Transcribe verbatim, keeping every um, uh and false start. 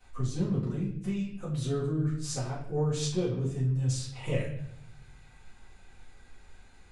Presumably, the observer sat or stood within this head.